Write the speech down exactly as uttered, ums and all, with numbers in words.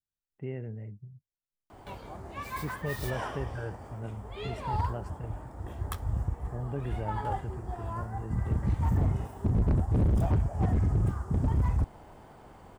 Diğeri neydi? Disney Plus'taydı evet sanırım. Disney Plus'taydı. Onda güzeldi Atatürk filmi. Onu da izledim.